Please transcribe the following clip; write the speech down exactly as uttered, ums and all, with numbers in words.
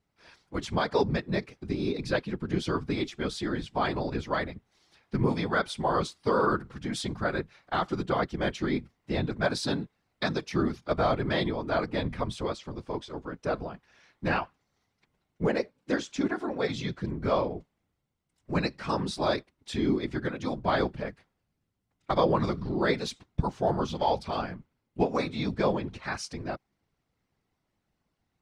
which Michael Mitnick, the executive producer of the H B O series Vinyl, is writing. The movie reps Morrow's third producing credit after the documentary The End of Medicine and The Truth About Emmanuel. And that, again, comes to us from the folks over at Deadline. Now, when it, there's two different ways you can go when it comes like to, if you're going to do a biopic about one of the greatest performers of all time, what way do you go in casting that?